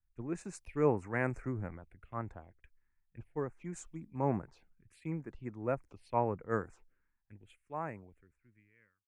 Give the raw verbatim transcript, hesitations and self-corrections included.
Delicious thrills ran through him at the contact, and for a few sweet moments it seemed that he had left the solid earth and was flying with her through the air.